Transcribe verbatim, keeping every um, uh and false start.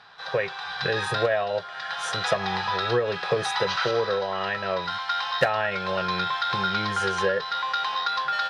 earthquake as well, since I'm really close to the borderline of dying when he uses it.